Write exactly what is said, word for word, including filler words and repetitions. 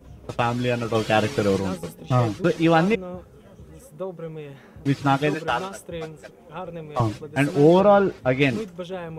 Family అన్నట్టు ఒక character ఎవరు ఉంటుంది. సో ఇవన్నీ which నాకైతే అండ్ ఓవరాల్ అగైన్